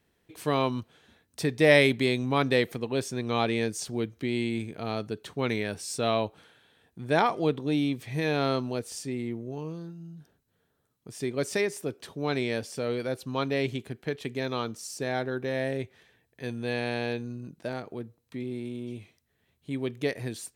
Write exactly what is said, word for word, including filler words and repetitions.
from today being Monday for the listening audience would be uh, the twentieth. So that would leave him, let's see, one, let's see, let's say it's the twentieth. So that's Monday. He could pitch again on Saturday. And then that would be, he would get his